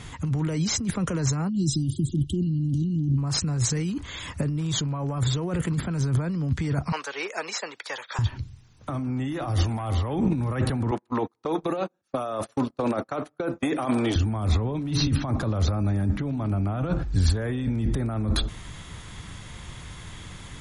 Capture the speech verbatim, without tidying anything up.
Mbola isy ny fankalazana izay fifilotoany masina zay ny zoma ho avy zao araka ny fanazavany Mompera André anisan'ny mpikarakara. Amin'ny azoma zao no raika amby roapolo oktobra fa folo taona katroka dia amin'ny zoma zao misy fankalazana ihany koa mananara zay ny tena anao